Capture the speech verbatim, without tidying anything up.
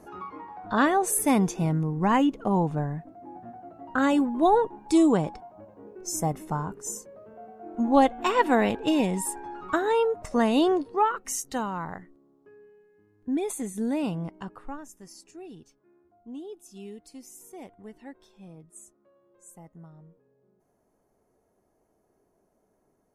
I'll send him right over." "I won't do it," said Fox. "Whatever it is, I'm playing rock star." Missus Ling across the street needs you to sit with her kids," said Mom.